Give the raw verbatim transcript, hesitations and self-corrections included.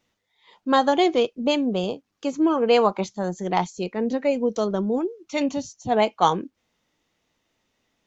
M'adone ben bé que és molt greu aquesta desgràcia que ens ha caigut al damunt sense saber com.